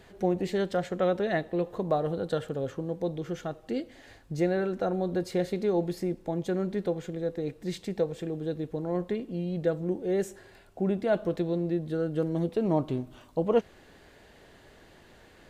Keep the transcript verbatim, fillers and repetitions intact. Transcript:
পঁয়ত্রিশ হাজার চারশো টাকা থেকে এক লক্ষ বারো হাজার চারশো টাকা, শূন্যপদ দুশো ষাটটি, জেনারেল তার মধ্যে ছিয়াশিটি, ওবিসি পঞ্চান্নটি, তপশিলি জাতি একত্রিশটি, তপশিলি উপজাতি পনেরোটি, ইডাব্লিউএস কুড়িটি আর প্রতিবন্ধীদের জন্য হচ্ছে নটি। ওপরে